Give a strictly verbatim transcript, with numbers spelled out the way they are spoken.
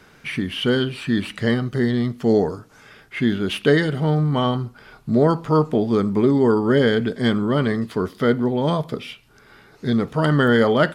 she says she's campaigning for. She's a stay-at-home mom, more purple than blue or red, and running for federal office. In the primary election,